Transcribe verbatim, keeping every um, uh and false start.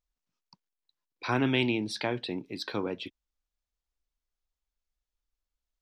Panamanian Scouting is coeducational.